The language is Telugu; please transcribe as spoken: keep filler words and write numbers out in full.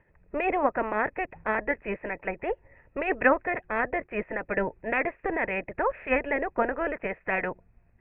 మీరు ఒక మార్కెట్ ఆర్డర్ చేసినట్లయితే మీ బ్రోకర్ ఆర్డర్ చేసినప్పుడు నడుస్తున్న రేటుతో షేర్లను కొనుగోలు చేస్తాడు.